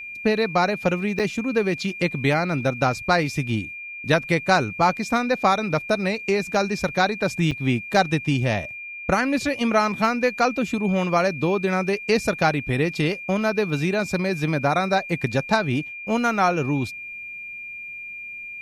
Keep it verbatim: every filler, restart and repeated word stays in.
फेरे बारह फरवरी के शुरू दे विच ही एक बयान अंदर दस पाई सीगी, जबकि कल पाकिस्तान के फॉरन दफ्तर ने इस गल की सरकारी तस्दीक भी कर दी है। प्राइम मिनिस्टर इमरान खान के कल तो शुरू होने वाले दो दिनों के इस सरकारी फेरे च उन्हां दे वजीरां समेत जिम्मेदारां दा एक जत्था भी उन्हां नाल रूस